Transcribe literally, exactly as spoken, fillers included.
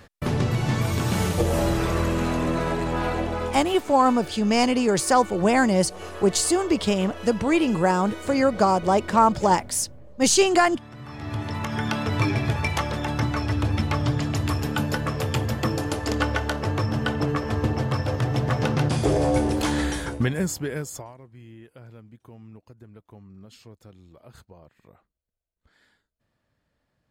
Any form of humanity or self-awareness, which soon became the breeding ground for your godlike complex. Machine Gun من إس بي إس عربي، أهلا بكم. نقدم لكم نشرة الأخبار.